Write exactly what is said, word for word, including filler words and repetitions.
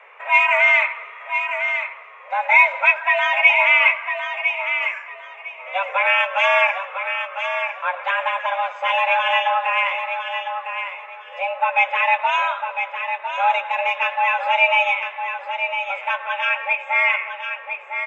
देशभक्त नागरिक हैं, जो बराबर और ज्यादातर वो सैलरी वाले लोग हैं, जिनको बेचारे को चोरी करने का कोई अवसर ही नहीं है, उसका पगार फिक्स है।